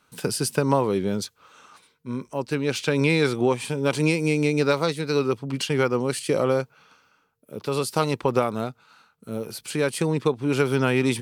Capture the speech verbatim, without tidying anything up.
systemowej, więc o tym jeszcze nie jest głośno. Znaczy nie, nie, nie, nie dawaliśmy tego do publicznej wiadomości, ale to zostanie podane. Z przyjaciółmi po biurze wynajęliśmy